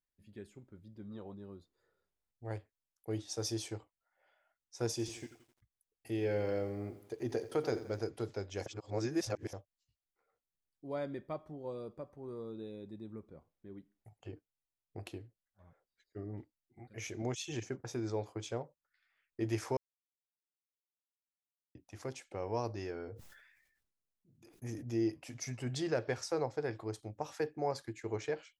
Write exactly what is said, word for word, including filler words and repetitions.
planification peut vite devenir onéreuse. Ouais, oui, ça c'est sûr. Ça c'est sûr. Et, euh, et t'as- toi, t'as bah, t'as- toi, t'as déjà fait dans aider, ça fait. Ouais, mais pas pour, euh, pas pour euh, des, des développeurs. Mais oui. Ok, ok. Voilà. Parce que, euh, j'ai- moi aussi, j'ai fait passer des entretiens. Et des fois, des fois tu peux avoir des, euh, des, des- tu, tu te dis, la personne, en fait, elle correspond parfaitement à ce que tu recherches.